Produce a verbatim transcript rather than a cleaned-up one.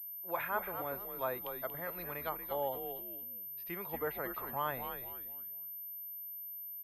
what happened was, like, apparently when it got called, Stephen Colbert started crying.